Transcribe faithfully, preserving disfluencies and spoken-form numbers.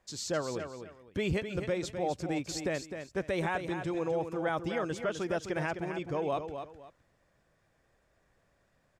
necessarily be hitting the baseball to the extent that they had been doing all throughout the year, and especially that's going to happen when you go up